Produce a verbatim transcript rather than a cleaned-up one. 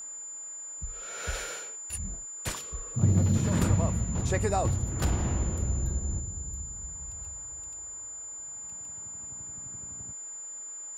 I got the shots above. Check it out.